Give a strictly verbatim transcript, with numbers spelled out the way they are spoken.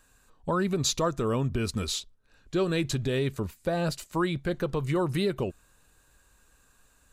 or even start their own business. Donate today for fast, free pickup of your vehicle.